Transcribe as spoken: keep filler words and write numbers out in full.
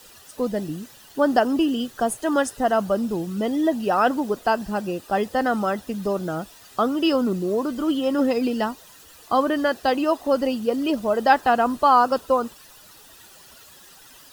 ದಲ್ಲಿ ಒಂದ್ ಅಂಗಡಿಲಿ ಕಸ್ಟಮರ್ಸ್ ತರ ಬಂದು ಮೆಲ್ಲಗ್ ಯಾರಿಗೂ ಗೊತ್ತಾಗ್ದ ಹಾಗೆ ಕಳ್ತನ ಮಾಡ್ತಿದ್ದೋರ್ನ ಅಂಗಡಿಯವನು ನೋಡಿದ್ರೂ ಏನೂ ಹೇಳಿಲ್ಲ. ಅವ್ರನ್ನ ತಡಿಯೋಕ್ ಹೋದ್ರೆ ಎಲ್ಲಿ ಹೊಡೆದಾಟ ರಂಪ ಆಗತ್ತೋ ಅಂತ